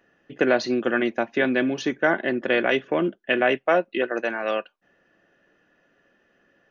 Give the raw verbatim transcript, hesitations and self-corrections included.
Permite la sincronización de música entre el iPhone, el iPad y el ordenador.